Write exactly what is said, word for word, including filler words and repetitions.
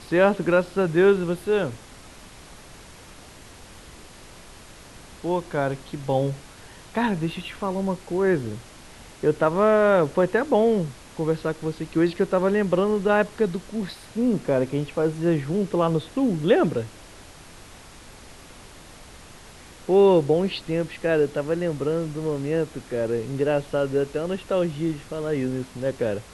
Certo, graças a Deus. E você? Pô, cara, que bom. Cara, deixa eu te falar uma coisa. Eu tava... Foi até bom conversar com você aqui hoje, que eu tava lembrando da época do cursinho, cara, que a gente fazia junto lá no sul, lembra? Pô, bons tempos, cara. Eu tava lembrando do momento, cara. Engraçado, deu até uma nostalgia de falar isso, né, cara?